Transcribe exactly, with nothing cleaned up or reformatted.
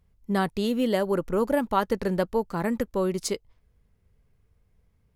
நான் டிவில ஒரு புரோகிராம் பாத்துட்டு இருந்தப்போ கரண்ட் போயிடுச்சு.